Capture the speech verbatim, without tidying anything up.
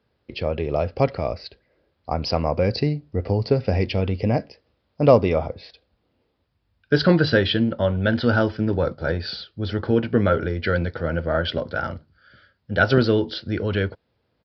H R D Live podcast. I'm Sam Alberti, reporter for H R D Connect, and I'll be your host. This conversation on mental health in the workplace was recorded remotely during the coronavirus lockdown, and as a result, the audio